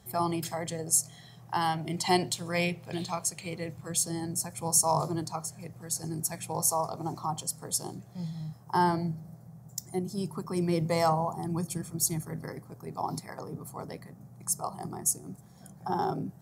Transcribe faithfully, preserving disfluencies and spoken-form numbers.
felony charges, um, intent to rape an intoxicated person, sexual assault of an intoxicated person, and sexual assault of an unconscious person. Mm-hmm. um, and he quickly made bail and withdrew from Stanford very quickly voluntarily before they could expel him, I assume. Um,